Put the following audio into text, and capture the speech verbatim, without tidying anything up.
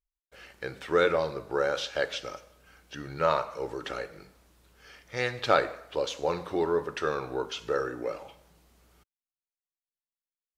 And thread on the brass hex nut. Do not over tighten. Hand tight plus one quarter of a turn works very well.